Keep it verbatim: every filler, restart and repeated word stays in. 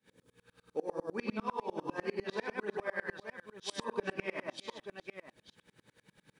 Or we know that it is everywhere, it's everywhere spoken against, spoken against.